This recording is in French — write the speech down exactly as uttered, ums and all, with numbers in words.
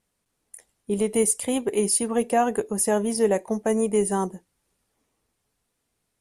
Il était scribe et subricargue au service de la Compagnie des Indes.